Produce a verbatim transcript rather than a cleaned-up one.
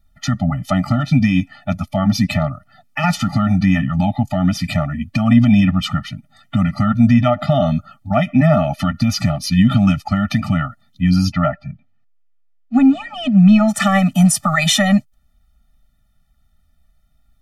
Triple weight. Find Claritin D at the pharmacy counter. Ask for Claritin D at your local pharmacy counter. You don't even need a prescription. Go to Claritin D dot com right now for a discount so you can live Claritin Clear. Use as directed. When you need mealtime inspiration,